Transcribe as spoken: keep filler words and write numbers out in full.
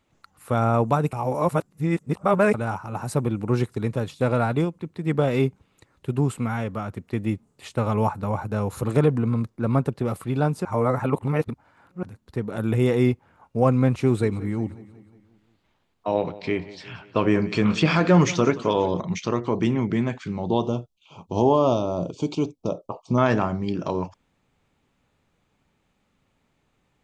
ف وبعد كده وقفت بقى بدأت على على حسب البروجكت اللي انت هتشتغل عليه، وبتبتدي بقى ايه تدوس معاه بقى، تبتدي تشتغل واحده واحده. وفي الغالب لما لما انت بتبقى فريلانسر، هحاول احلك معاك، بتبقى اللي هي ايه وان مان شو زي ما بيقولوا. اه اوكي. طب يمكن في حاجة مشتركة مشتركة بيني وبينك في الموضوع ده، وهو فكرة إقناع العميل أو